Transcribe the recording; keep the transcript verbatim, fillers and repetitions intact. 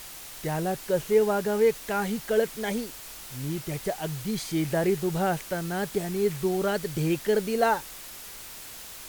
त्याला कसे वागावे काही कळत नाही. मी त्याच्या अगदी शेजारीच उभा असताना त्याने जोरात ढेकर दिला.